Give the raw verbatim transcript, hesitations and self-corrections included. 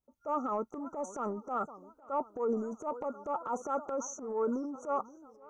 तो हांव तुमकां सांगता, तो पयलींचो पत्तो आसा तो शिवोलीमचो